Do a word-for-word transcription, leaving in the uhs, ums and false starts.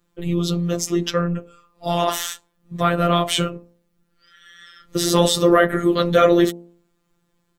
and he was immensely turned off by that option. This is also the Riker who undoubtedly